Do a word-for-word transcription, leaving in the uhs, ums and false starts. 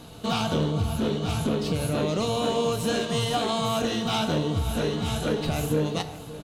منو چرا روز میاری منو کرب و